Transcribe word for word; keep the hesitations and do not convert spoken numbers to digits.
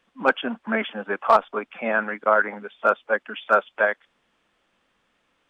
much information as they possibly can regarding the suspect or suspects.